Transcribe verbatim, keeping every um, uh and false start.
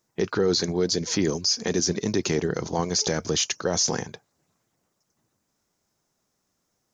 It grows in woods and fields and is an indicator of long-established grassland.